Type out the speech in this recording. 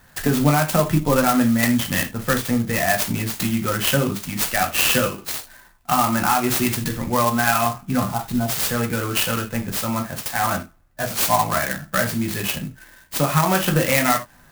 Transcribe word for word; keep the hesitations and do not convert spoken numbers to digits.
Because when I tell people that I'm in management, the first thing that they ask me is, do you go to shows? Do you scout shows? Um, and obviously it's a different world now. You don't have to necessarily go to a show to think that someone has talent as a songwriter or as a musician. So how much of the A and R